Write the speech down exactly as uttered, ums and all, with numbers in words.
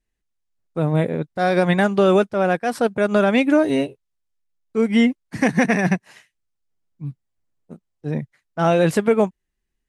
Pues me- estaba caminando de vuelta para la casa esperando la micro y Tuki. Sí. No, él siempre